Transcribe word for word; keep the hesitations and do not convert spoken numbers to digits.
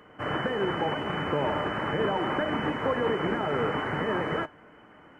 del momento, el auténtico y original, el